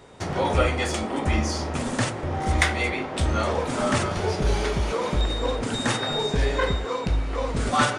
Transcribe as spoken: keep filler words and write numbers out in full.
Hopefully I can get some groupies. Maybe. No. Uh,